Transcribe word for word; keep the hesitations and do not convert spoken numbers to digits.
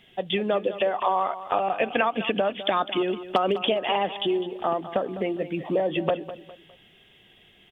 I do know that there are, uh, if an officer does stop you, um, he can't ask you um, certain things if he smells you, but